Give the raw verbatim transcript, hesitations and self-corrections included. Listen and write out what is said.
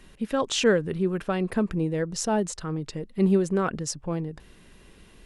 He felt sure that he would find company there besides Tommy Tit, and he was not disappointed.